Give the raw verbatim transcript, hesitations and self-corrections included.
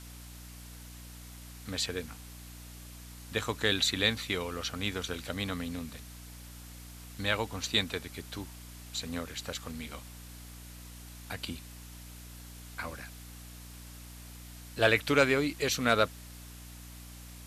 Me sereno. Dejo que el silencio o los sonidos del camino me inunden. Me hago consciente de que tú, Señor, estás conmigo. Aquí. Ahora. La lectura de hoy es una adaptación